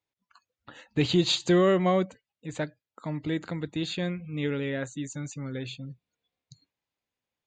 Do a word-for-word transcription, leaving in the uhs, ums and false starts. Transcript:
The Huge Tour mode is a complete competition, nearly a season simulation.